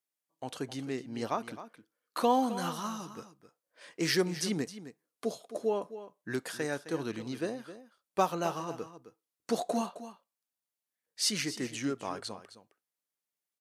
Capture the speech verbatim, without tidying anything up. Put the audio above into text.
entre guillemets, miracle, qu'en arabe. Et je me dis, mais pourquoi le créateur de l'univers parle arabe? Pourquoi? Si j'étais Dieu, par exemple,